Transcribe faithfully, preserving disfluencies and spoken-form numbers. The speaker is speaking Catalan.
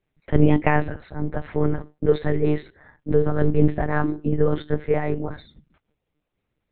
Tenia casa, santa fona, dos cellers, dos alambins d'aram i dos de fer aigües.